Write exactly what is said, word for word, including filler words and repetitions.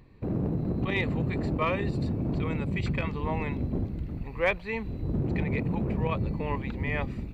Plenty of hook exposed, so when the fish comes along and, and grabs him, it's going to get hooked right in the corner of his mouth.